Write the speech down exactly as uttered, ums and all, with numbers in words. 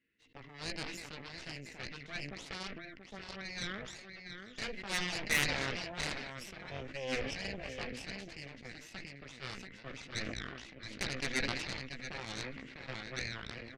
Alright, I'm still looking for eighty percent, three hours, and finally down so the table from seventeen point six percent for three hours. I'm going to give it a chance to five for three hours.